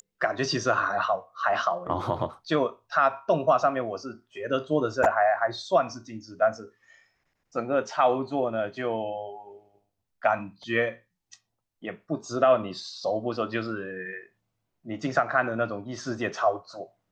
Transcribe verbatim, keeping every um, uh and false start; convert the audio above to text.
感觉其实还好还好、哦、就它动画上面我是觉得做的是还还算是精致，但是整个操作呢就感觉也不知道你熟不熟，就是你经常看的那种异世界操作